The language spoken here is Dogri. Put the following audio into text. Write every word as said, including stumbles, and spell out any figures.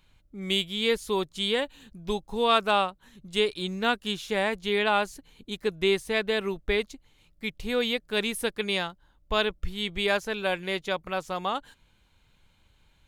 मिगी एह् सोचियै दुख होआ दा जे इन्ना किश ऐ जेह्ड़ा अस इक देसै दे रूपै च कट्ठे होइयै करी सकने आं पर फ्ही बी अस लड़ने च अपना समां